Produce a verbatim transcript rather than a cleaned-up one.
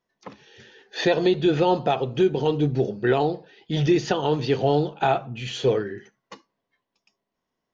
Fermé devant par deux brandebourgs blancs, il descend environ à du sol.